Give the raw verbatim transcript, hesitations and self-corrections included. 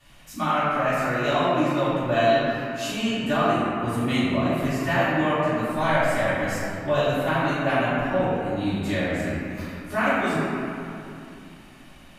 Smart, Professor, he always looked well. She, Dolly, was a midwife. His dad worked in the fire service while the family ran a pub in New Jersey. Frank was